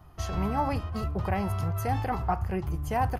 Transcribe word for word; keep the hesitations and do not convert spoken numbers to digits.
Шереметьевой и Украинским центром открытый театр